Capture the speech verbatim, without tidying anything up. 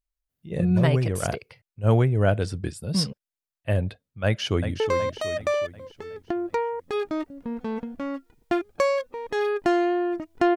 yeah, know make where it you're stick. At, know where you're at as a business, mm. and make sure you. Make sure you. Make sure you. Make sure you.